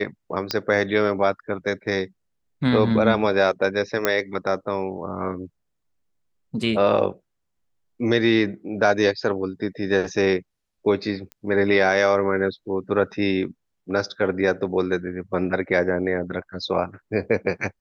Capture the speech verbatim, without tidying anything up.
हमसे पहेलियों में बात करते थे, हम्म तो हम्म बड़ा हम्म। मजा आता है। जैसे मैं एक बताता हूँ। जी। अ, अ, मेरी दादी अक्सर बोलती थी, जैसे कोई चीज मेरे लिए आया और मैंने उसको तुरंत ही नष्ट कर दिया, तो बोल देती थी, बंदर के आ जाने अदरक का स्वाद।